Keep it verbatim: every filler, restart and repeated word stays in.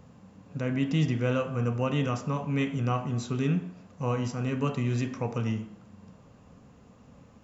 Diabetes develop when the body does not make enough insulin or is unable to use it properly